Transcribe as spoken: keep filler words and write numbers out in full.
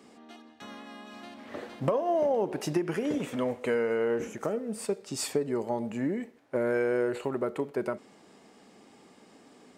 Bon, petit débrief, donc euh, je suis quand même satisfait du rendu. Euh, je trouve le bateau peut-être un